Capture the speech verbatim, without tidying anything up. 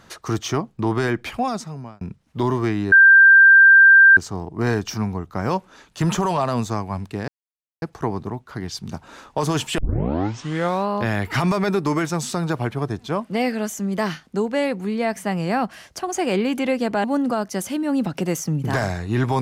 그렇죠. 노벨 평화상만 노르웨이에서 왜 주는 걸까요? 김초롱 아나운서하고 함께 풀어보도록 하겠습니다. 어서 오십시오. 안녕하세요. 네, 간밤에도 노벨상 수상자 발표가 됐죠? 네, 그렇습니다. 노벨 물리학상에요. 청색 엘이디를 개발한 일본 과학자 세 명이 받게 됐습니다. 네, 일본